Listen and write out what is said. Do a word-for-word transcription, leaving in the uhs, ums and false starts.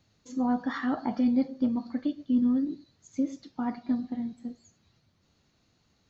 Walker have attended Democratic Unionist Party conferences.